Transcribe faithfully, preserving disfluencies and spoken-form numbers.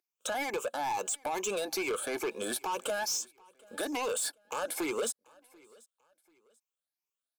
Tired of ads barging into your favorite news podcasts? Good news. Ad-free list.